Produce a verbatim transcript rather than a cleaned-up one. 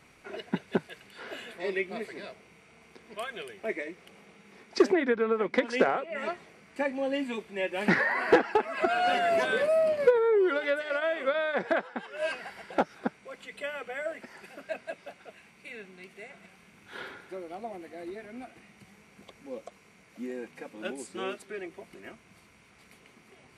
And ignition. Up. Finally. Okay. Just needed a little kickstart. Yeah. Take my legs off now, don't you? Look at that, eh? What's your car, Barry? He doesn't need that. Got another one to go yet, isn't it? What? Yeah, a couple of more. No, it's burning properly now.